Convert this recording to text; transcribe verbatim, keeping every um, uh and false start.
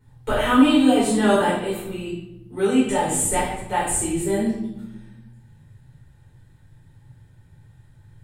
But how many of you guys know that if we really dissect that season,